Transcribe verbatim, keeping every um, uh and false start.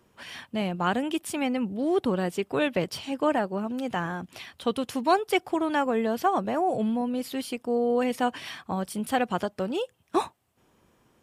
네, 마른 기침에는 무, 도라지, 꿀배 최고라고 합니다. 저도 두 번째 코로나 걸려서 매우 온몸이 쑤시고 해서 어, 진찰을 받았더니 어?